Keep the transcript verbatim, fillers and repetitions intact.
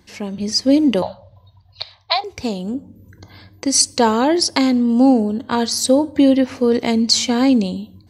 from his window and think, the stars and moon are so beautiful and shiny.